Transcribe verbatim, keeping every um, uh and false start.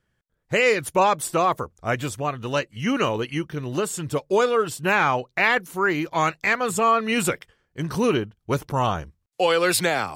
Hey, it's Bob Stauffer. I just wanted to let you know that you can listen to Oilers Now ad-free on Amazon Music, included with Prime. Oilers Now